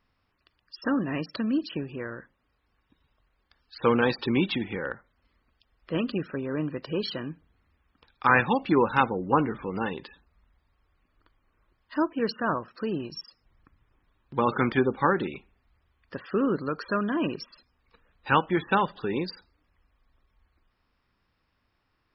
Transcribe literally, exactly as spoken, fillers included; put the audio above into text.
So nice to meet you here. So nice to meet you here. Thank you for your invitation. I hope you will have a wonderful night. Help yourself, please. Welcome to the party. The food looks so nice. Help yourself, please.